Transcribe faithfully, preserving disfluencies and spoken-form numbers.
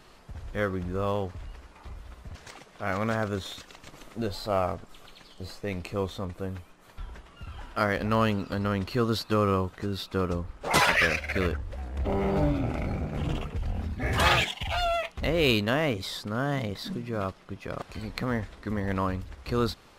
There we go. Alright, I'm gonna have this this uh this thing kill something. Alright, annoying annoying kill this dodo, kill this dodo. Okay, kill it. Hey, nice, nice. Good job, good job. Come here, come here, annoying. Kill this